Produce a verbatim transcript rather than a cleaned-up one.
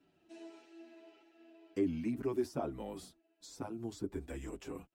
El libro de Salmos, Salmo setenta y ocho.